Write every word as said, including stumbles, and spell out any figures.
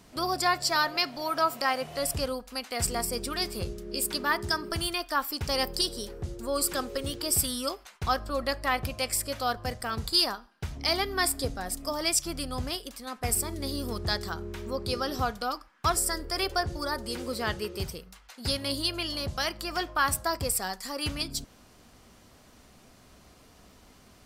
दो हज़ार चार में बोर्ड ऑफ डायरेक्टर्स के रूप में टेस्ला से जुड़े थे। इसके बाद कंपनी ने काफी तरक्की की। वो उस कंपनी के सीईओ और प्रोडक्ट आर्किटेक्ट्स के तौर पर काम किया। एलन मस्क के पास कॉलेज के दिनों में इतना पैसा नहीं होता था। वो केवल हॉट डॉग और संतरे पर पूरा दिन गुजार देते थे। ये नहीं मिलने पर केवल पास्ता के साथ हरी मिर्च